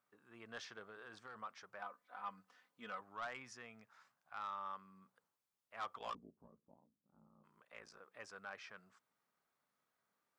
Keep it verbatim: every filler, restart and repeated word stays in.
the initiative is very much about, um, you know, raising um, our global profile um, as a as a nation.